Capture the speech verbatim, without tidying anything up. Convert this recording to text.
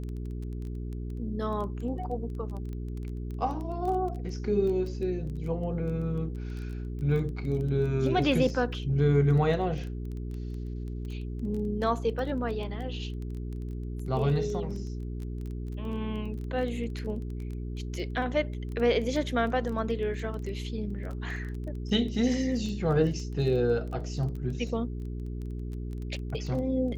Non, beaucoup, beaucoup avant. Ah! Est-ce que c'est durant le le que le Dis-moi est-ce des que c époques. le le Moyen Âge? Non, c'est pas le Moyen Âge. La C'est, Renaissance? mmh, pas du tout. Je te en fait, bah, déjà, tu m'as même pas demandé le genre de film, genre. Si, si, si, si, si, tu m'avais dit que c'était, heu, action C'est plus. quoi? Action. Mmh,